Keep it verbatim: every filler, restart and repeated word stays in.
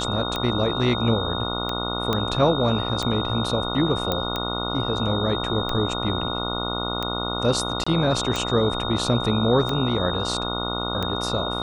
not to be lightly ignored, for until one has made himself beautiful, he has no right to approach beauty. Thus the tea master strove to be something more than the artist, art itself.